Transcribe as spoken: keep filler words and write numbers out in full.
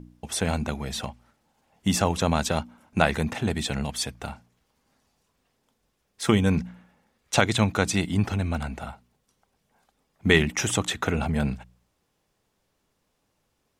없어야 한다고 해서 이사 오자마자 낡은 텔레비전을 없앴다. 소희는 자기 전까지 인터넷만 한다. 매일 출석 체크를 하면